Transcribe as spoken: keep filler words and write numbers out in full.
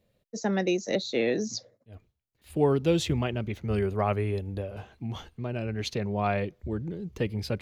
to some of these issues. Yeah. For those who might not be familiar with Ravi and uh, might not understand why we're taking such